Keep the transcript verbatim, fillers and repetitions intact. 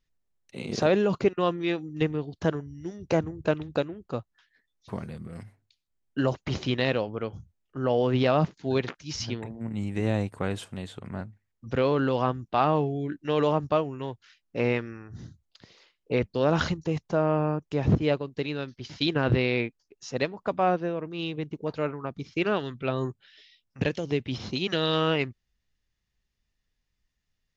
Eh, ¿Sabes los que no a mí no me gustaron nunca, nunca, nunca, nunca? ¿Cuál es, bro? Los piscineros, bro. Lo odiaba No fuertísimo. tengo ni idea de cuáles son esos, man. Bro, Logan Paul. No, Logan Paul no. Em, eh, toda la gente esta que hacía contenido en piscina de ¿seremos capaces de dormir veinticuatro horas en una piscina? O en plan, retos de piscina, en